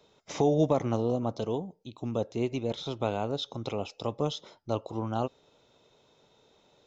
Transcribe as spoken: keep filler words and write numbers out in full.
Fou governador de Mataró i combaté diverses vegades contra les tropes del coronel Pere Armengol.